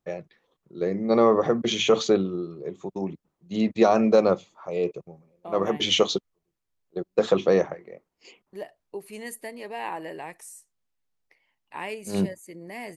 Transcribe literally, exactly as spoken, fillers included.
يعني لان انا ما بحبش الشخص ال- الفضولي. دي دي عندنا في حياتي عموما، يعني انا اه، ما بحبش معاك. الشخص اللي بيتدخل في اي حاجه يعني. لا، وفي ناس تانية بقى على العكس، عايشة امم. سنها